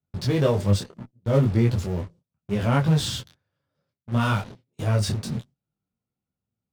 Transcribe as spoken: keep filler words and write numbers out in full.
De tweede helft was duidelijk beter voor Heracles. Maar ja, het,